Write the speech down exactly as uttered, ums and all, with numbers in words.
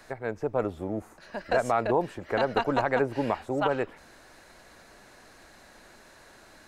احنا نسيبها للظروف. لا ما عندهمش الكلام ده، كل حاجه لازم تكون محسوبه.